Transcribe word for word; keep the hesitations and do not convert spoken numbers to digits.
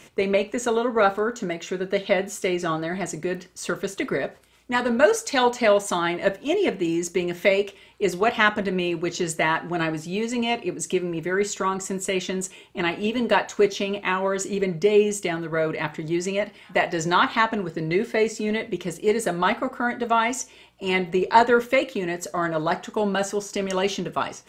They make this a little rougher to make sure that the head stays on there, has a good surface to grip. Now, the most telltale sign of any of these being a fake is what happened to me, which is that when I was using it, it was giving me very strong sensations, and I even got twitching hours, even days down the road after using it. That does not happen with the NuFace unit because it is a microcurrent device, and the other fake units are an electrical muscle stimulation device.